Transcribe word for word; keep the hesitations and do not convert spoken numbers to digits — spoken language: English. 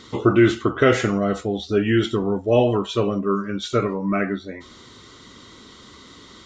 produced percussion rifles that used a revolver cylinder instead of a magazine.